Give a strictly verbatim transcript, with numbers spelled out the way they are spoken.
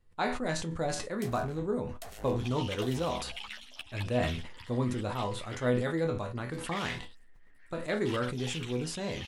I pressed and pressed every button in the room, but with no better result. And then, going through the house, I tried every other button I could find. But everywhere conditions were the same.